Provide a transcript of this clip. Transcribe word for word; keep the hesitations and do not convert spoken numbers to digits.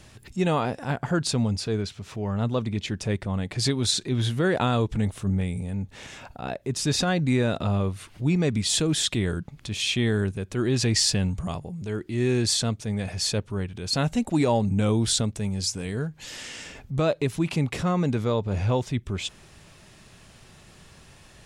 You know, I, I heard someone say this before, and I'd love to get your take on it, because it was it was very eye-opening for me. And uh, it's this idea of we may be so scared to share that there is a sin problem. There is something that has separated us. And I think we all know something is there. But if we can come and develop a healthy perspective,